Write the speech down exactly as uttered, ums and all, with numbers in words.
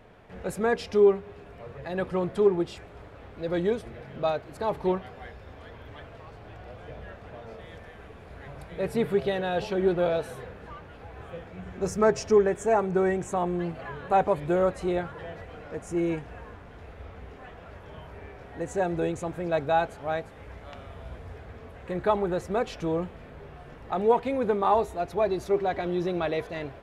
a smudge tool and a clone tool, which never used, but it's kind of cool. Let's see if we can uh, show you the, the smudge tool. Let's say I'm doing some type of dirt here. Let's see. Let's say I'm doing something like that, right? Can come with a smudge tool. I'm working with the mouse, that's why it looks like I'm using my left hand.